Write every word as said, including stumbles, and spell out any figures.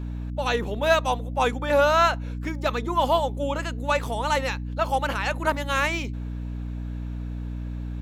ปล่อยผมเถอะปล่อยกูปล่อยกูไปเถอะคืออย่ามายุ่งกับห้องของกูถ้าเกิดกูไว้ของอะไรเนี่ยแล้วของมันหายแล้วกูทำยังไง